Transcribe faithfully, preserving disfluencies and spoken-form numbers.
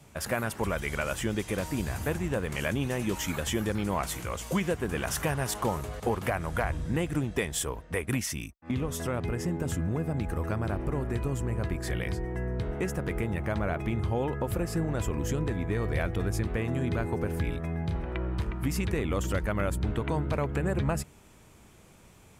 Las canas por la degradación de queratina, pérdida de melanina y oxidación de aminoácidos. Cuídate de las canas con Organogal Negro Intenso de Grisi. Ilostra presenta su nueva microcámara Pro de dos megapíxeles. Esta pequeña cámara pinhole ofrece una solución de video de alto desempeño y bajo perfil. Visite ilostra cámaras punto com para obtener más